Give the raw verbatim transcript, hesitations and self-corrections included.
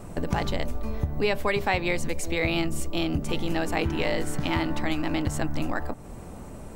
The budget. We have forty-five years of experience in taking those ideas and turning them into something workable.